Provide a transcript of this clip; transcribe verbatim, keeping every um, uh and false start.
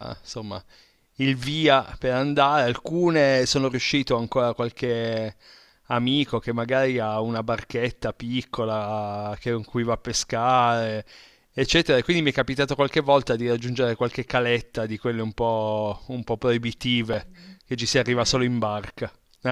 insomma, il via per andare. Alcune sono riuscito ancora qualche amico che magari ha una barchetta piccola che, con cui va a pescare, eccetera, e quindi mi è capitato qualche volta di raggiungere qualche caletta di quelle un po', un po' proibitive, che ci si arriva solo in barca.